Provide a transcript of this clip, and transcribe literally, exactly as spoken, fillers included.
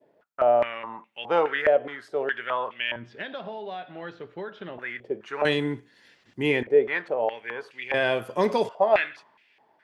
Um, although we have new story developments and a whole lot more. So fortunately, to join me and dig into all this, we have Uncle Hunt,